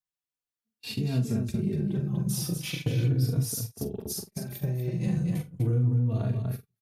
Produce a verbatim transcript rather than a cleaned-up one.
She has appeared on such shows as Sports Cafe and Real Life.